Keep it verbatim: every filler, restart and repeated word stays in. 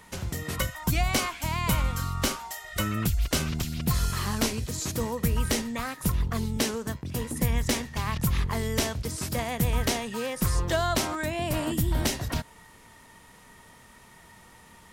Yeah. I read the stories and acts, I know the places and facts. I love to study the history.